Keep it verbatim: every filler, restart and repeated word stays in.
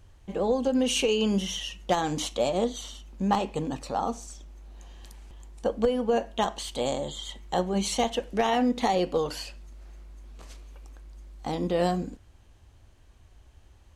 All the machines downstairs making the cloth, but we worked upstairs and we sat at round tables and um,